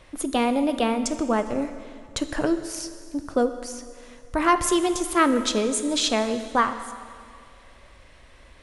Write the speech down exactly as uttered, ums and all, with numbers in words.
Once again and again to the weather, to coats and cloaks, perhaps even to sandwiches in the sherry flask.